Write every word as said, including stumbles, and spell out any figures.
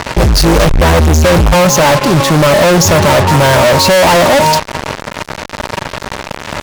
to apply the same concept into my own setup now. So I opt